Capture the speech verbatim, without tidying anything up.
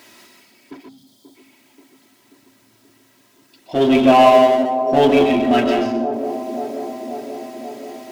Holy God, holy and righteous,